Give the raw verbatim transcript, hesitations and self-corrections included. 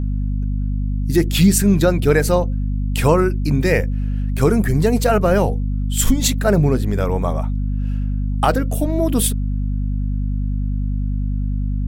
이제 기승전결에서 결인데 결은 굉장히 짧아요. 순식간에 무너집니다. 로마가. 아들 콤모두스